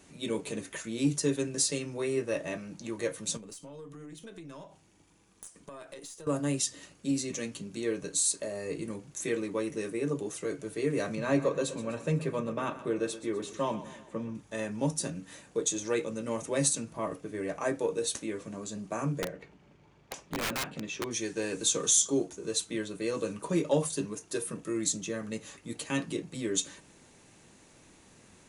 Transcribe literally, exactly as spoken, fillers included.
you know, kind of creative in the same way that um, you'll get from some of the smaller breweries. Maybe not, but it's still a nice, easy drinking beer that's, uh, you know, fairly widely available throughout Bavaria. I mean, I got this one, when I think of on the map where this beer was from, from uh, Motten, which is right on the northwestern part of Bavaria. I bought this beer when I was in Bamberg. You know, and that kind of shows you the, the sort of scope that this beer is available in. Quite often with different breweries in Germany, you can't get beers